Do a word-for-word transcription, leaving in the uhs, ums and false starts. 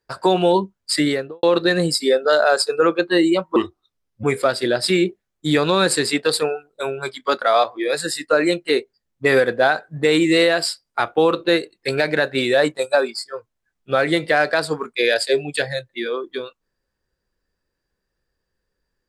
estás cómodo siguiendo órdenes y siguiendo haciendo lo que te digan, pues muy fácil así. Y yo no necesito hacer un, en un equipo de trabajo. Yo necesito a alguien que de verdad dé ideas, aporte, tenga creatividad y tenga visión. No alguien que haga caso porque hace mucha gente. Yo, yo